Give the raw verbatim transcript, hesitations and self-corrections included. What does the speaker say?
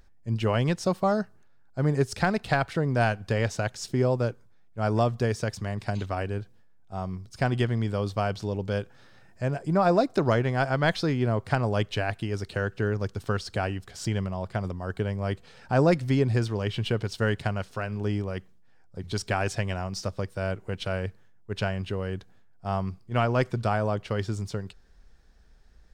enjoying it so far. I mean, it's kind of capturing that Deus Ex feel that, you know, I love Deus Ex Mankind Divided. Um, it's kind of giving me those vibes a little bit. And, you know, I like the writing. I, I'm actually, you know, kind of like Jackie as a character, like the first guy you've seen him in all kind of the marketing. Like, I like V and his relationship. It's very kind of friendly, like, like just guys hanging out and stuff like that, which I, which I enjoyed. Um, you know, I like the dialogue choices in certain